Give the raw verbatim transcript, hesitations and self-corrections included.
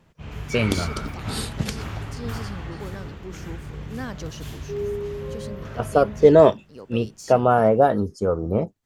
变了。这件事情如果让你不舒服，那就是不舒服，就是你的。明日のみっかまえが日曜日ね。